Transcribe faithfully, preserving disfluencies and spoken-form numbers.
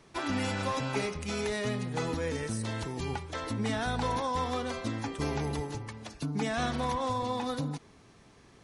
Lo único que quiero ver es tú, mi amor, tú, mi amor.